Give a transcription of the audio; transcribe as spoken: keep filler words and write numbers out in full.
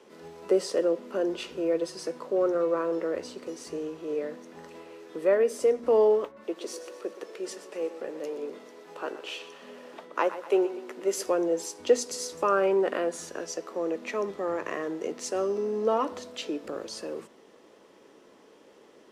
this little punch here. This is a corner rounder, as you can see here. Very simple. You just put the piece of paper and then you punch. I think this one is just as fine as, as a corner chomper, and it's a lot cheaper. So